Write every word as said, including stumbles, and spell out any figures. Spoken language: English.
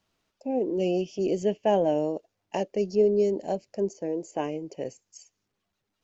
Currently he is a fellow at the Union of Concerned Scientists.